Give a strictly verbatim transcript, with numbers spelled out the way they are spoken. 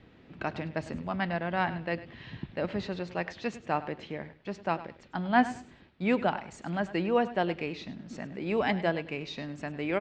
got to invest in women, da, da, da. And the, the official just like, just stop it here, just stop it. Unless you guys, unless the U S delegations and the U N delegations and the European